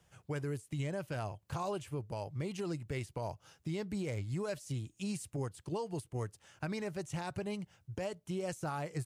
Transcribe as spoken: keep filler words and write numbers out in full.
Whether it's the N F L, college football, Major League Baseball, the N B A, U F C, esports, global sports. I mean, if it's happening, BetDSI is